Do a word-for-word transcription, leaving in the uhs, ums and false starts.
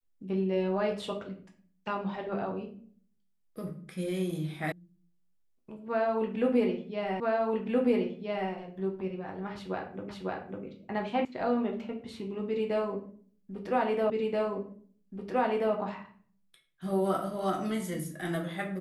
بالوايت شوكليت، طعمه حلو قوي. اوكي حلو. و- والبلو بيري يا والبلو بيري يا البلو بيري بقى اللي محشي بقى بلو بيري. انا بحب قوي، ما بتحبش البلو بيري ده، وبتقولوا عليه دوا بيري ده، وبتقولوا عليه دوا كحة. هو هو مزز، انا بحبه